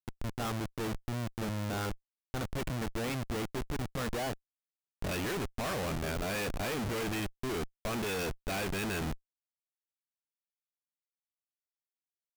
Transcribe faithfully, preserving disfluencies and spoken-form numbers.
conversations and uh, kind of picking the brain. Jake, you're a pretty smart guy. Uh, you're the smart one, man. I, I enjoy these too. It's fun to dive in and